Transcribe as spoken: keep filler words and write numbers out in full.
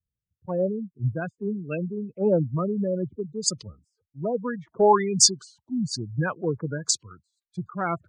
planning, investing, lending, and money management disciplines. Leverage Corient's exclusive network of experts to craft